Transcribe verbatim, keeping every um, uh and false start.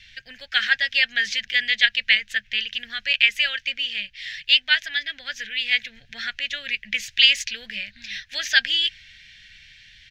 उनको कहा था कि आप मस्जिद के अंदर जाके बैठ सकते हैं, लेकिन वहाँ पे ऐसे औरतें भी हैं। एक बात समझना बहुत ज़रूरी है, जो वहाँ पे जो डिस्प्लेस्ड लोग हैं वो सभी